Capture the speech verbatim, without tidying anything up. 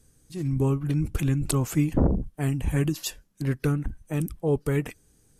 He is involved in philanthropy and has written an op-ed